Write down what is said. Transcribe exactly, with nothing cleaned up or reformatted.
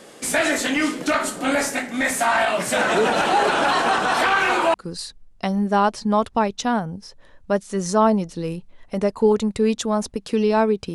He says it's a new Dutch ballistic missile. And that not by chance, but designedly, and according to each one's peculiarity.